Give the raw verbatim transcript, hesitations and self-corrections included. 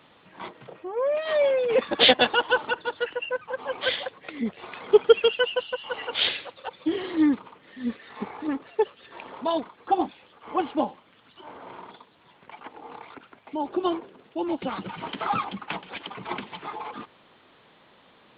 Mo, come on. Once more. Mo, come on. One more time.